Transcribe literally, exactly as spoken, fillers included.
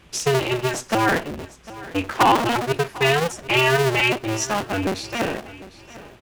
In his garden, he called up the fence and made himself understood.